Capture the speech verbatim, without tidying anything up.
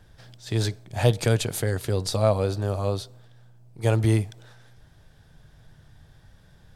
So he was a head coach at Fairfield, so I always knew I was going to be